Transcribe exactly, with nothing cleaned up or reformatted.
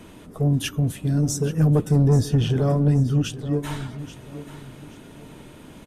com desconfiança é uma tendência geral na indústria